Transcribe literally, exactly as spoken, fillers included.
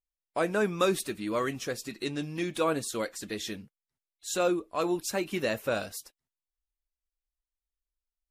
I know most of you are interested in the new dinosaur exhibition, so I will take you there first.